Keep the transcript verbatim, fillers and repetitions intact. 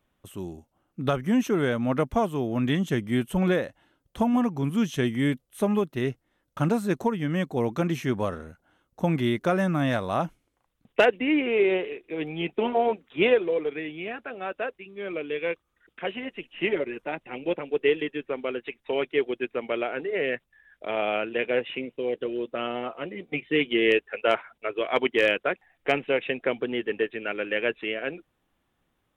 수 답균쇼에 모터파조 원딘체규 총례 통만 군주체규 섬도테 간다세 코르 유메 코로 컨디슈버 공기 깔레나야라 다디 니토 게로르리야타 나타 딩글레가 카시직 치여레다 당보 당보 델리드 잠발직 소케고드 잠발라 아니 아 레가 싱소도다 아니 믹세게 탄다 나조 아부제다 컨스트럭션 컴퍼니 덴데지나라 레가지 안